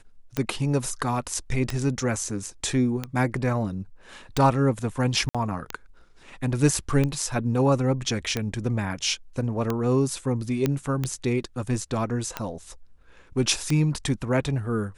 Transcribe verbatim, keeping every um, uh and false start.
the King of Scots paid his addresses to Magdalen, daughter of the French monarch, and this prince had no other objection to the match than what arose from the infirm state of his daughter's health, which seemed to threaten her